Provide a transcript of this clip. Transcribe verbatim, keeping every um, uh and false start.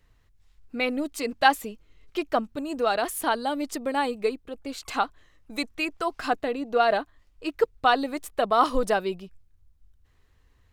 ਮੈਨੂੰ ਚਿੰਤਾ ਸੀ ਕੀ ਕੰਪਨੀ ਦੁਆਰਾ ਸਾਲਾਂ ਵਿੱਚ ਬਣਾਈ ਗਈ ਪ੍ਰਤਿਸ਼ਠਾ ਵਿੱਤੀ ਧੋਖਾਧੜੀ ਦੁਆਰਾ ਇੱਕ ਪਲ ਵਿੱਚ ਤਬਾਹ ਹੋ ਜਾਵੇਗੀ।